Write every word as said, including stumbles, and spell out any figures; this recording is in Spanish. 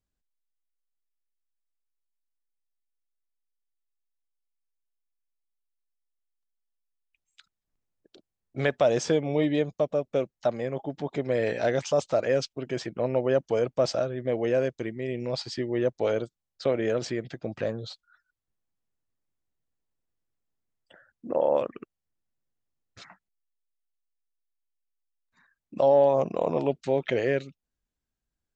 Me parece muy bien, papá, pero también ocupo que me hagas las tareas porque si no, no voy a poder pasar y me voy a deprimir y no sé si voy a poder sobrevivir al siguiente cumpleaños. No, no, no, no lo puedo creer.